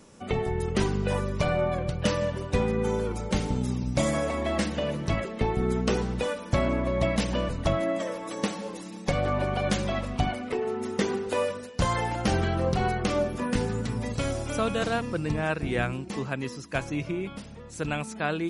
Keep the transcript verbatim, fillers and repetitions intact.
Saudara pendengar yang Tuhan Yesus kasihi, senang sekali